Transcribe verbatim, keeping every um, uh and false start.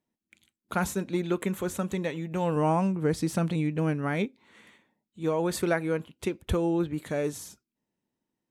constantly looking for something that you're doing wrong versus something you're doing right. You always feel like you're on your tiptoes because